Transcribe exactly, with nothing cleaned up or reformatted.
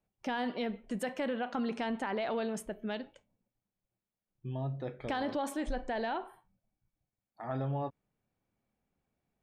كان بتتذكر الرقم اللي كانت عليه أول ما استثمرت؟ ما أتذكر. كانت واصلة ثلاثة آلاف على ما